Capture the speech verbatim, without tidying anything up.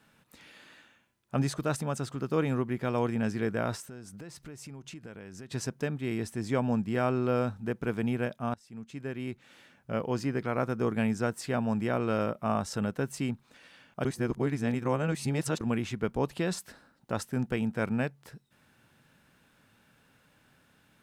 Am discutat, stimați ascultători, în rubrica La Ordinea Zilei de astăzi despre sinucidere. zece septembrie este Ziua Mondială de Prevenire a Sinuciderii, o zi declarată de Organizația Mondială a Sănătății. Aceste după Zenitrolanu și simieți să urmări și pe podcast, tastând pe internet